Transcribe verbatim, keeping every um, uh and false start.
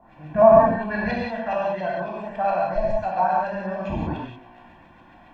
Então, a pergunta do resgatador de doze, cada dez trabalhos da noite hoje.